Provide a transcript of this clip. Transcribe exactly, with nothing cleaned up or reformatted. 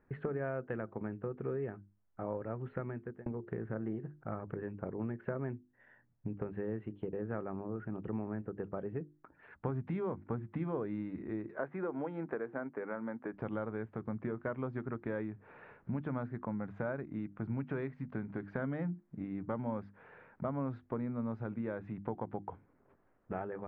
Historia te la comento otro día. Ahora justamente tengo que salir a presentar un examen. Entonces, si quieres, hablamos en otro momento, ¿te parece? Positivo, positivo y eh, ha sido muy interesante realmente charlar de esto contigo, Carlos. Yo creo que hay mucho más que conversar y pues mucho éxito en tu examen y vamos, vamos poniéndonos al día así poco a poco. Dale, Juan.